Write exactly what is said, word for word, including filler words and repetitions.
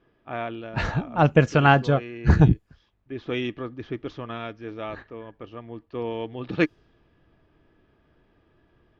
al, al appunto dei personaggio. suoi, dei suoi, pro- dei suoi personaggi, esatto, una persona molto, molto